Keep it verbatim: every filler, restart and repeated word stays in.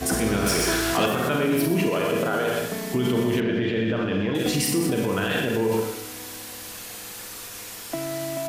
diskriminaci. Ale fakt tam nejvíc můžou a je to právě kvůli tomu, že by ty ženy tam neměly přístup nebo ne, nebo